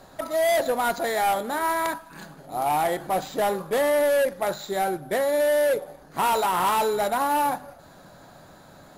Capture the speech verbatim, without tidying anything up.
Okay, sumasayaw na. Ay, pasyal day, pasyal day. Hala-hala na.